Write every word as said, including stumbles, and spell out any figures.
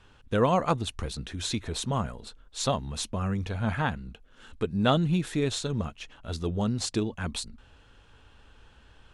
There are others present who seek her smiles, some aspiring to her hand, but none he fears so much as the one still absent.